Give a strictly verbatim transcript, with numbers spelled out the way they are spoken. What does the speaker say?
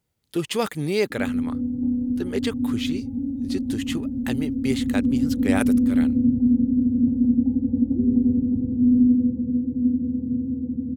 تُہۍ چھِو اکھ نیک رہنما تہٕ مےٚ چھےٚ خوشی ز تُہۍ چھِو امہ پیش قدمی ہنٛز قیادت کران۔